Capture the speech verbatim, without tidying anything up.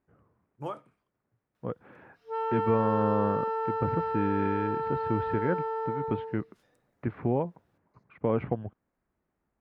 Ouais. Ouais. Et ben, et ben ça c'est ça c'est aussi réel, t'as vu, parce que des fois, je parle, je prends mon